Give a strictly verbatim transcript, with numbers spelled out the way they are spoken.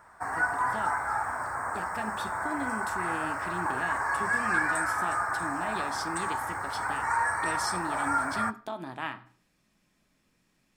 그래서 약간 비꼬는 투의 글인데요. 조국 민정수석 정말 열심히 일했을 것이다. 열심히 일한 당신 떠나라.